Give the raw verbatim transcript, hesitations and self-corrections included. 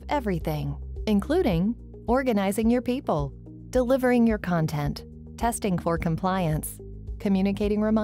everything, including organizing your people, delivering your content, testing for compliance, communicating reminders,